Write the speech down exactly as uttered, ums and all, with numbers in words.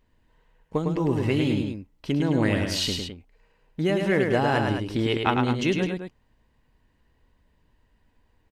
quando veem que não é assim. E é verdade que, à medida